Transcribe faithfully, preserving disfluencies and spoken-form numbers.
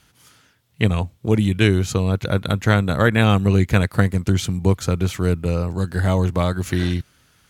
you know, what do you do? So I, I, I'm trying to, right now I'm really kind of cranking through some books. I just read uh, Rutger Hauer's biography,